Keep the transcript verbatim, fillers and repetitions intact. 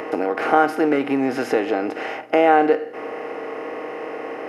and they were constantly making these decisions. And